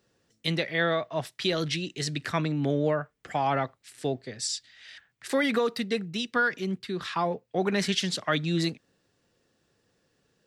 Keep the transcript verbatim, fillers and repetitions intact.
in the era of P L G is becoming more product focused. Before you go to dig deeper into how organizations are using